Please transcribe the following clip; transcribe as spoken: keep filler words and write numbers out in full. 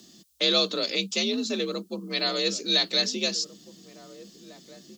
El otro, ¿en qué año se celebró por primera vez la clásica